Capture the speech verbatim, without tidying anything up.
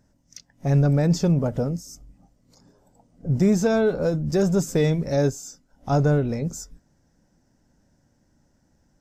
and the mention buttons. These are uh, just the same as other links.